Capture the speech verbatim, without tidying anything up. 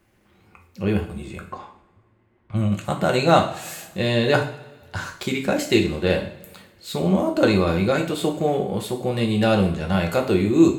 よんひゃくにじゅうえんか。うん、あたりが、えー、で切り返しているので、そのあたりは意外とそこ、底値になるんじゃないかという